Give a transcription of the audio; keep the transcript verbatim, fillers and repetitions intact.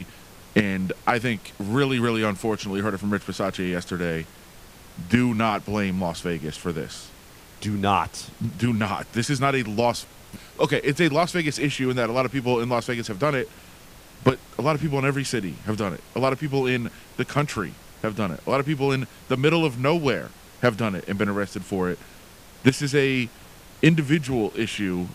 And I think really, really unfortunately, heard it from Rich Bisaccia yesterday, do not blame Las Vegas for this. Do not. Do not. This is not a Las... Okay, it's a Las Vegas issue in that a lot of people in Las Vegas have done it, but a lot of people in every city have done it. A lot of people in the country have done it. A lot of people in the middle of nowhere have done it and been arrested for it. This is a individual issue